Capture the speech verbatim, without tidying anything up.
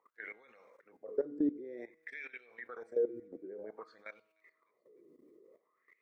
Pero bueno, lo importante que creo yo, a mi parecer, mi opinión muy personal,